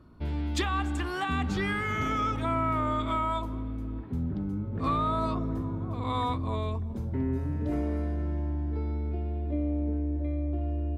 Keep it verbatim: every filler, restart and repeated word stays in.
just to let you know. Oh, oh, oh.